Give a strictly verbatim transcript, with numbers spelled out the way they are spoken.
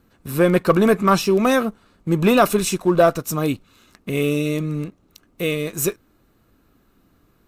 ומקבלים את מה שהוא אומר, מבלי להפעיל שיקול דעת עצמאי. זה...